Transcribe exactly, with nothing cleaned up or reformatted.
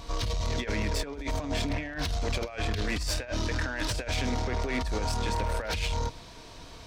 You have a utility function here, which allows you to reset the current session quickly to a, just a fresh